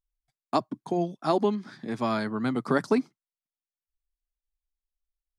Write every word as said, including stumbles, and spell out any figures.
Up Call album, if I remember correctly.